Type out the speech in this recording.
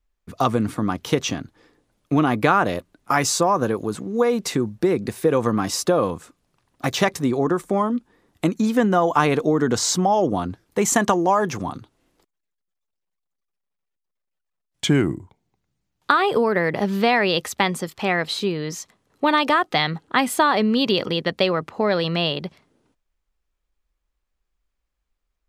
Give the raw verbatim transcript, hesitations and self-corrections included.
oven for my kitchen. When I got it, I saw that it was way too big to fit over my stove. I checked the order form, and even though I had ordered a small one, they sent a large one. two. I ordered a very expensive pair of shoes. When I got them, I saw immediately that they were poorly made.